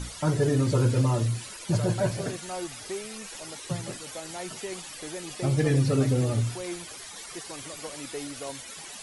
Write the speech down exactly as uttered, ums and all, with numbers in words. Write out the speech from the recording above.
Anche lì non sarebbe male. So make sure there's no B's on the frame that you're donating. If there's any B's Anche lì non sarebbe male. This one's not got any B's on.